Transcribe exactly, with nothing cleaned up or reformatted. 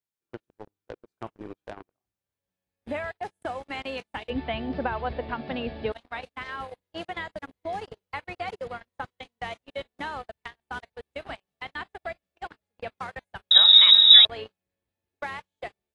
principles that this company was founded on. There are just so many exciting things about what the company is doing right now. Even as an employee, every day you learn something that you didn't know that Panasonic was doing. And that's a great feeling to be a part of something that's really fresh and